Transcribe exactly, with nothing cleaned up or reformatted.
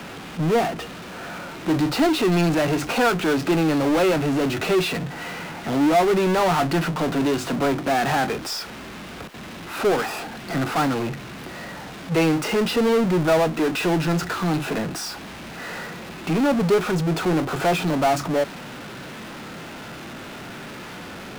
Yet, the detention means that his character is getting in the way of his education, and we already know how difficult it is to break bad habits. Fourth, and finally, they intentionally develop their children's confidence. Do you know the difference between a professional basketball